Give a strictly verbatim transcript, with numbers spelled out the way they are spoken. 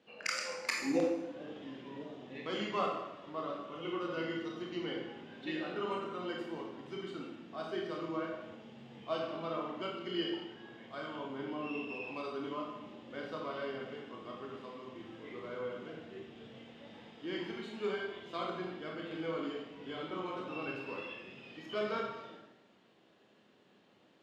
पहली बार हमारा पहलेगोड़ा जागीर सब्सिडी में जी under water tunnel expo exhibition आज से ही चालू हुआ है। आज हमारा उद्घाटन के लिए आए हुए मेहमान लोगों को हमारा धन्यवाद। मैं साहब आया यहाँ पे और कारपेंटर साहब लोग भी लोग आए हुए यहाँ पे। ये एग्जीबिशन जो है साठ दिन यहाँ पे चलने वाली है। ये अंडर वाटर टनल एक्सपो है। इसके अंदर